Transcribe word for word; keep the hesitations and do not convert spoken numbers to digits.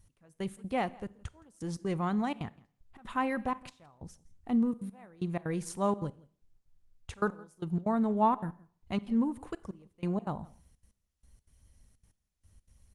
because they forget that tortoises live on land, have higher back shells, and move very, very slowly. Turtles live more in the water and can move quickly if they will.